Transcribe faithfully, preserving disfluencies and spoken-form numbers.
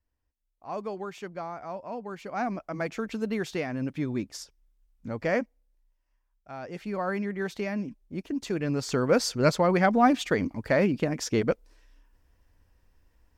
I'll go worship God. I'll, I'll worship. I'm at my church of the deer stand in a few weeks. Okay? Uh, if you are in your deer stand, you can tune in the service. That's why we have live stream. Okay? You can't escape it.